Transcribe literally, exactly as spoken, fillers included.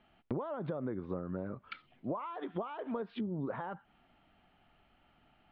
Why don't y'all niggas learn, man? Why why must you have